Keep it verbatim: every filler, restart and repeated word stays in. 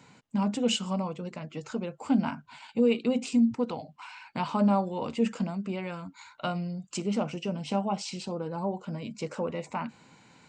然后这个时候呢，我就会感觉特别的困难，因为因为听不懂，然后呢，我就是可能别人嗯几个小时就能消化吸收的，然后我可能一节课我得翻。